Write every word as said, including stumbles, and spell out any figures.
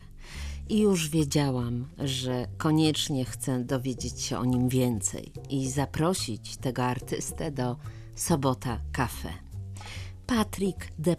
I już wiedziałam, że koniecznie chcę dowiedzieć się o nim więcej i zaprosić tego artystę do Sobota Cafe. Patrick de